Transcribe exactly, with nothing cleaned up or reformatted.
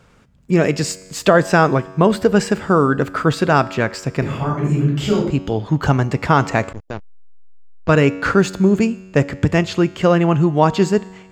You know, it just starts out like, most of us have heard of cursed objects that can harm and even kill people who come into contact with them. But a cursed movie that could potentially kill anyone who watches it